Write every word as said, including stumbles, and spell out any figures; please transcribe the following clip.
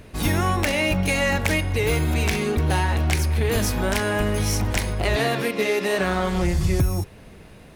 You make every day feel like it's Christmas, every day that I'm with you.